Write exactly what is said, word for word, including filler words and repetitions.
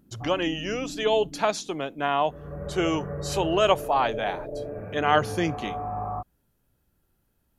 He's going to use the Old Testament now to solidify that in our thinking.